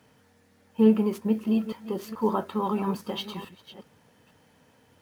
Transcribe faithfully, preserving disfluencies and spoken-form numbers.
Hilgen ist Mitglied des Kuratoriums der Stiftung.